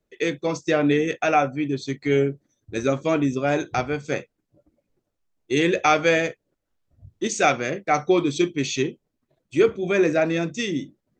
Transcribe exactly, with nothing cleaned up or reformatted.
et consterné à la vue de ce que les enfants d'Israël avaient fait. Il avait, il savait qu'à cause de ce péché, Dieu pouvait les anéantir